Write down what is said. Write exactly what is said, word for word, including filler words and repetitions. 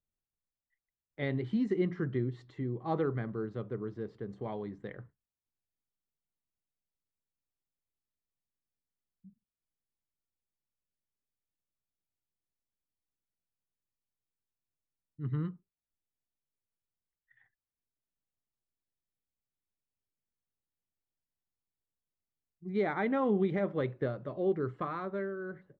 And he's introduced to other members of the resistance while he's there. Mm-hmm. Yeah, I know we have like the the older father